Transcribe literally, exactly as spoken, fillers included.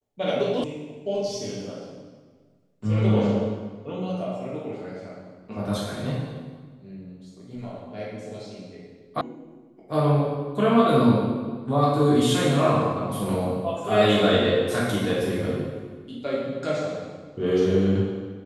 なんかど、どに放置してるって感じ。うーそれどころじゃない。ん。俺もなんかそれどころじゃないしなと思って。まあ確かにね。うん、ちょっと今、だいぶ忙しいんで。あの、これまでのワーク一緒にならなかったのその、あ、そあれ以れそう、外で、さっき言ったやつ以外で。一回、一回しかない。へえ。